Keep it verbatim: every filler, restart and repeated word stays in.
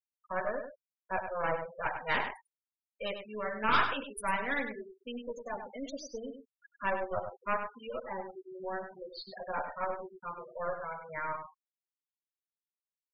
Carter at Verizon dot net. If you are not a designer and you think this sounds interesting, I would love to talk to you and give you more information about how to become an origami owl.